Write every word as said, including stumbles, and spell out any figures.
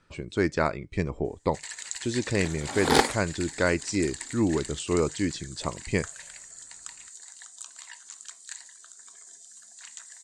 选最佳影片的活动，就是可以免费的看就是该届入围的所有剧情长片。